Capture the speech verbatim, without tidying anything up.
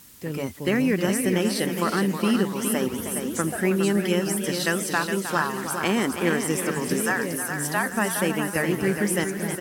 Again, they're your destination for unbeatable savings, from premium gifts to show-stopping flowers and irresistible desserts. Start by saving thirty-three percent.